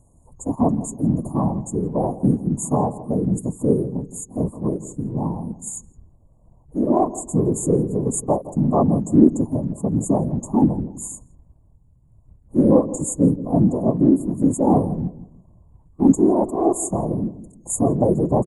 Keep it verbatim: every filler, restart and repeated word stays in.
To hunt in the county where he himself claims the fields of which he rides. He ought to receive the respect and honour due to him from his own tenants. He ought to sleep under a roof of his own, and he ought also, so Lady